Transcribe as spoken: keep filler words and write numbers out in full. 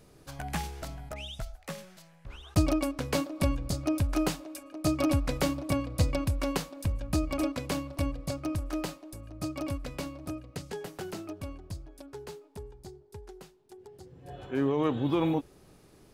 এইভাবে ভূতের মতো